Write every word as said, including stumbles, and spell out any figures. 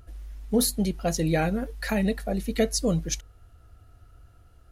mussten die Brasilianer keine Qualifikation bestreiten.